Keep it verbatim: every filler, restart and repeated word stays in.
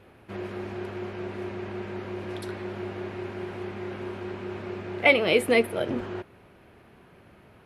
Anyways, next one.